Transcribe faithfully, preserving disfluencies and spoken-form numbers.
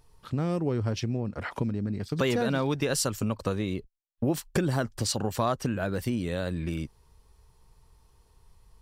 خنار ويهاجمون الحكومة اليمنية. طيب أنا ودي أسأل في النقطة ذي، وفق كل هالتصرفات العبثية اللي